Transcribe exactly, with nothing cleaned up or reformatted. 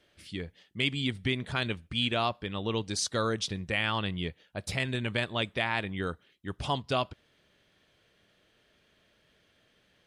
If you maybe you've been kind of beat up and a little discouraged and down, and you attend an event like that and you're you're pumped up.